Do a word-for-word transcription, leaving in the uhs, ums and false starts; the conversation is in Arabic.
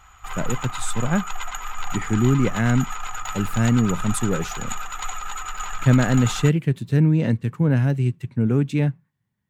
فائقة السرعة بحلول عام ألفين وخمسة وعشرين. كما أن الشركة تنوي أن تكون هذه التكنولوجيا